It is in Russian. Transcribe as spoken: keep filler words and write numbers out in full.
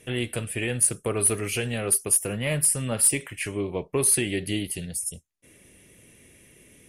Конференция по разоружению распространяется на все ключевые вопросы ее деятельности.